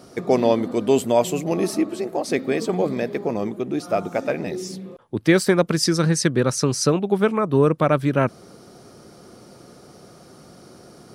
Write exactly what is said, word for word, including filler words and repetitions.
econômico dos nossos municípios, em consequência, o movimento econômico do estado catarinense. O texto ainda precisa receber a sanção do governador para virar